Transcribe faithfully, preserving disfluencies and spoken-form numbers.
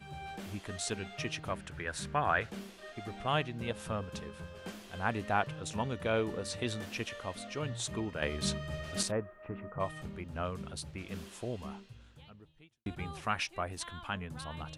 He considered Chichikov to be a spy. He replied in the affirmative, and added that as long ago as his and Chichikov's joint school days, the said Chichikov had been known as the Informer, and repeatedly been thrashed by his companions on that